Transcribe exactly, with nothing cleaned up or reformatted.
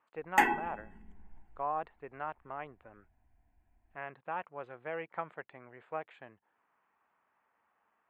did not matter. God did not mind them. And that was a very comforting reflection.